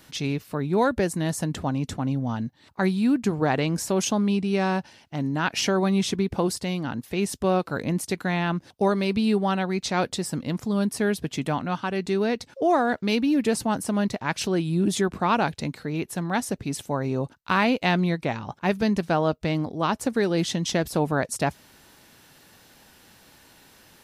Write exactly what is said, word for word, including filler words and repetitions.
for your business in twenty twenty-one. Are you dreading social media and not sure when you should be posting on Facebook or Instagram? Or maybe you want to reach out to some influencers, but you don't know how to do it. Or maybe you just want someone to actually use your product and create some recipes for you. I am your gal. I've been developing lots of relationships over at Steph